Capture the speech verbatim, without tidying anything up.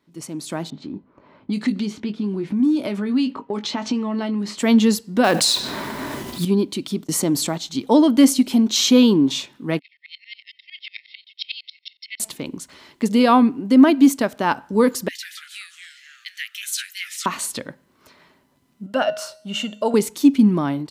the same strategy. You could be speaking with me every week or chatting online with strangers, but you need to keep the same strategy. All of this you can change regularly. Test things because they are they might be stuff that works better for you and that gets you there faster. But you should always keep in mind